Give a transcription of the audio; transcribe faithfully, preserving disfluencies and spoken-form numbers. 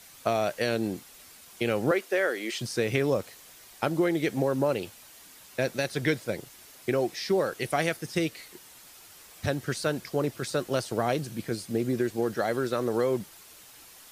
Uh, and, you know, right there, you should say, hey, look, I'm going to get more money. That That's a good thing. You know, sure, if I have to take ten percent, twenty percent less rides because maybe there's more drivers on the road,